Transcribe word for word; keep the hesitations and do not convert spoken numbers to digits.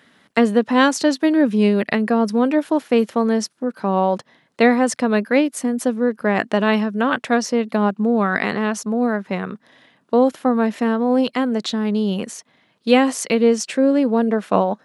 As the past has been reviewed and God's wonderful faithfulness recalled, there has come a great sense of regret that I have not trusted God more and asked more of Him, both for my family and the Chinese. Yes, it is truly wonderful